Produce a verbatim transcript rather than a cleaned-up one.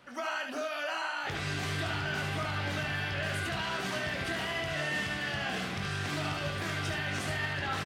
Run, hood, I got a problem that is complicated. No protection,